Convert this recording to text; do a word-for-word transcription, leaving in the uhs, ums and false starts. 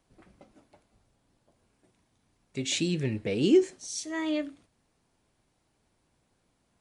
Did she even bathe? Should I have...